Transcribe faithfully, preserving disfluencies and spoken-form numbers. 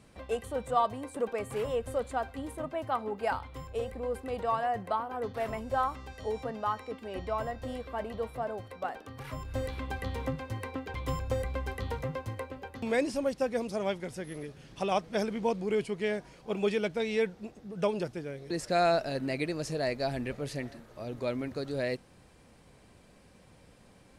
एक सौ चौबीस रुपए से एक सौ छत्तीस रुपए का हो गया। एक रोज में डॉलर बारह रुपए महंगा। ओपन मार्केट में डॉलर की खरीदो फरोख्त बंद। मैं नहीं समझता कि हम सरवाइव कर सकेंगे। हालात पहले भी बहुत बुरे हो चुके हैं और मुझे लगता है कि ये डाउन जाते जाएंगे। इसका नेगेटिव असर आएगा हंड्रेड परसेंट और गवर्नमेंट को जो है